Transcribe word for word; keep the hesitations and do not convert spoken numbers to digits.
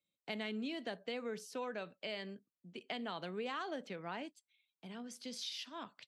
And I knew that they were sort of in the another reality, right? And I was just shocked